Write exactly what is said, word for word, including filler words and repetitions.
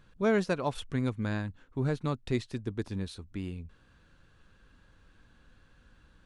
Where is that offspring of man who has not tasted the bitterness of being?